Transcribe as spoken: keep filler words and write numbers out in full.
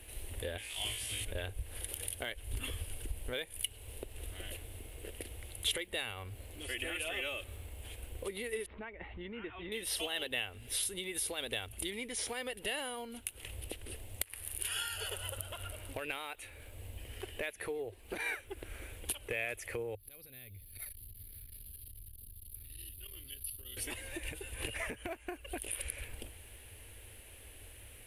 Yeah. Honestly. Yeah. All right. Ready? All right. Straight down. No, straight, straight down. Up. Straight up. Well, you it's not. You need to. You need to slam it down. You need to slam it down. You need to slam it down. Or not. That's cool. That's cool. That was an egg. Now my mitt's frozen.